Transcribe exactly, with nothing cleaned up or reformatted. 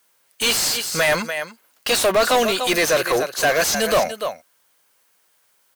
इस ma'am केशवआ गावनि इरेजारखौ जागासिनो दं।